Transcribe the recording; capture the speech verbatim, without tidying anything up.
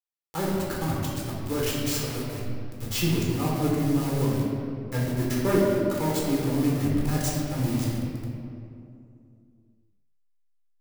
I was conscious of blushing slightly, but she was not looking my way, and the betrayal cost me only a passing uneasiness.